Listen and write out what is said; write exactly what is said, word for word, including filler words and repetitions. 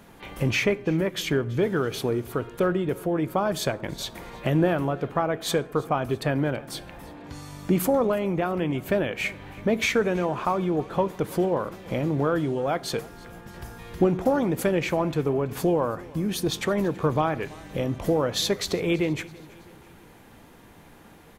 And shake the mixture vigorously for thirty to forty-five seconds, and then let the product sit for five to ten minutes. Before laying down any finish, make sure to know how you will coat the floor and where you will exit. When pouring the finish onto the wood floor, use the strainer provided and pour a six to eight inch